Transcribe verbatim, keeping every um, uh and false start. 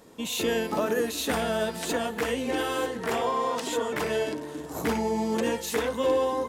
میشه آره شب شب یلدا شده خونه چه